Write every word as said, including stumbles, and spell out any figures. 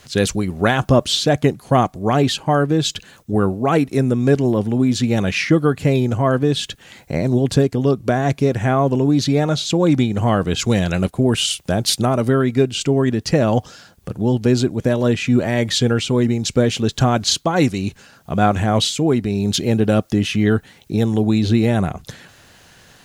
As we wrap up second crop rice harvest, we're right in the middle of Louisiana sugarcane harvest, and we'll take a look back at how the Louisiana soybean harvest went. And of course, that's not a very good story to tell, but we'll visit with L S U Ag Center soybean specialist Todd Spivey about how soybeans ended up this year in Louisiana.